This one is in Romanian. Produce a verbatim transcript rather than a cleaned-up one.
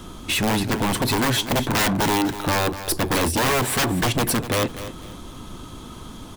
și mulți dintre cunoscuții voștri probabil că speculați, fac veșniță pe